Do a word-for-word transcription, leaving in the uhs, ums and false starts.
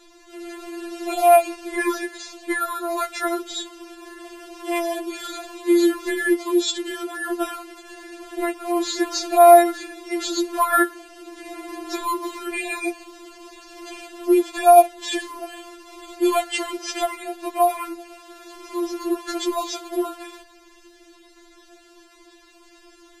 electrodes. And uh, these are very close together, about zero point zero six five inches apart. So aluminum, we've got two electrodes coming at the bottom. Those are the ones well supported.